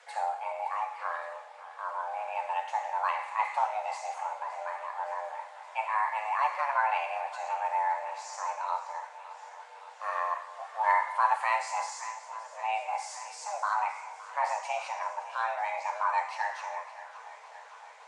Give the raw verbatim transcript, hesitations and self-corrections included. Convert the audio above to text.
I've told you this before, but you might not remember. In, our, in the Icon of Our Lady, which is over there on this side altar, uh, where Father Francis made this symbolic presentation of the ponderings of Mother Church in it.